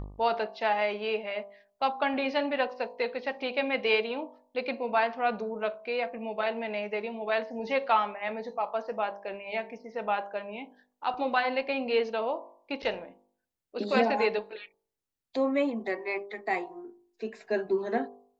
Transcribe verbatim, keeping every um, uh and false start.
बहुत अच्छा है, ये है। तो आप कंडीशन भी रख सकते हो कि अच्छा ठीक है मैं दे रही हूँ, लेकिन मोबाइल थोड़ा दूर रख के, या फिर मोबाइल में नहीं दे रही हूँ, मोबाइल से मुझे काम है, मुझे पापा से बात करनी है या किसी से बात करनी है, आप मोबाइल लेके इंगेज रहो किचन में, उसको या ऐसे दे दो प्लेट। तो मैं इंटरनेट टाइम फिक्स कर दूं, है ना?